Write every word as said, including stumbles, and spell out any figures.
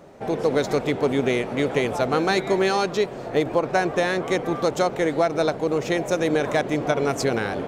Tutto questo tipo di utenza, ma mai come oggi è importante anche tutto ciò che riguarda la conoscenza dei mercati internazionali.